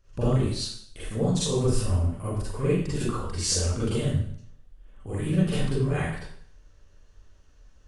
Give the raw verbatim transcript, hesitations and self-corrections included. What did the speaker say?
Bodies, if once overthrown, are with great difficulty set up again, or even kept erect.